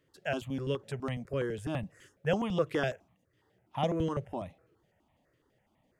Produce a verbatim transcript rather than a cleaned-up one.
as we look to bring players in. Then we look at how do we want to play?